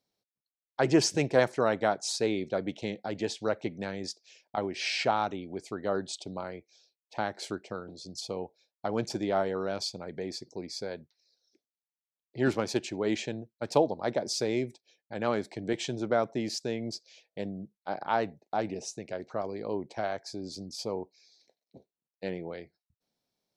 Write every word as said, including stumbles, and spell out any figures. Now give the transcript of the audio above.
I just think after I got saved, I became, I just recognized I was shoddy with regards to my tax returns. And so I went to the I R S and I basically said, here's my situation. I told them I got saved. I now have convictions about these things. And I, I, I just think I probably owe taxes. And so anyway,